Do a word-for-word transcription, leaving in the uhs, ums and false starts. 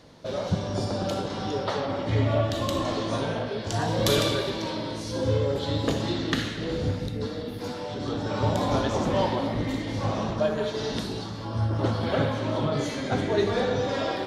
Investissement, quoi. Pas